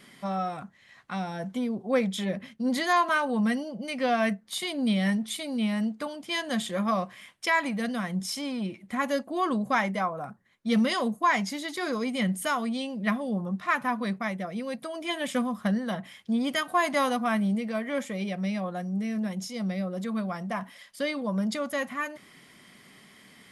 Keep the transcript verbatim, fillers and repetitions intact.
呃，呃，地位置。你知道吗？我们那个去年去年冬天的时候，家里的暖气它的锅炉坏掉了，也没有坏，其实就有一点噪音，然后我们怕它会坏掉，因为冬天的时候很冷，你一旦坏掉的话，你那个热水也没有了，你那个暖气也没有了，就会完蛋，所以我们就在它